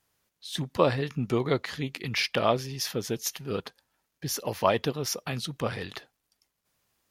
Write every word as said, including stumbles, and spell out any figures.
Superhelden-Bürgerkrieg in Stasis versetzt wird, bis auf Weiteres ein Superheld.